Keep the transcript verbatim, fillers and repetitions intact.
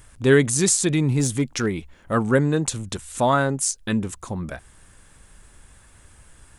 There existed in his victory a remnant of defiance and of combat.